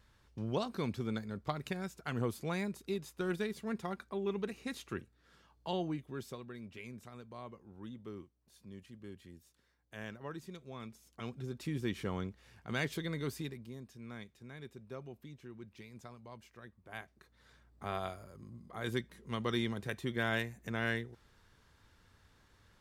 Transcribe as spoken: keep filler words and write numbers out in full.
Welcome to the Night Nerd Podcast. I'm your host, Lance. It's Thursday, so we're going to talk a little bit of history. All week, we're celebrating Jay and Silent Bob reboot, Snoochie Boochies. And I've already seen it once. I went to the Tuesday showing. I'm actually going to go see it again tonight. Tonight, it's a double feature with Jay and Silent Bob Strike Back. Uh, Isaac, my buddy, my tattoo guy, and I